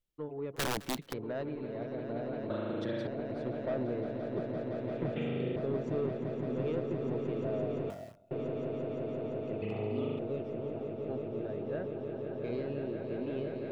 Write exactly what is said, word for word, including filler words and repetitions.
No voy a permitir que nadie le haga nada a la muchacha porque soy fan de él. Entonces, imagínate como que la popularidad que él tenía